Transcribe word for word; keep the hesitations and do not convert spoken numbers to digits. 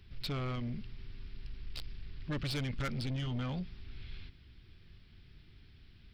um, representing patterns in U M L.